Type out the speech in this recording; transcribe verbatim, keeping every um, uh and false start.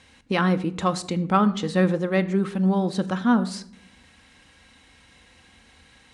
The ivy tossed in branches over the red roof and walls of the house.